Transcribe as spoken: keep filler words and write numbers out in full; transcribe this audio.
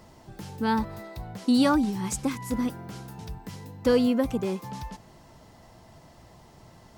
はいよいよ明日発売というわけで